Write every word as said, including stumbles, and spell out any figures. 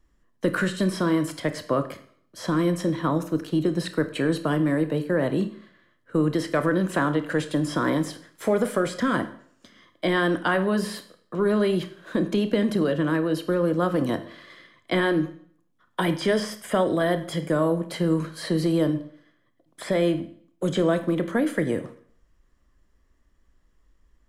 The Christian Science textbook, Science and Health with Key to the Scriptures by Mary Baker Eddy, who discovered and founded Christian Science for the first time. And I was really deep into it, and I was really loving it. And I just felt led to go to Susie and say, would you like me to pray for you?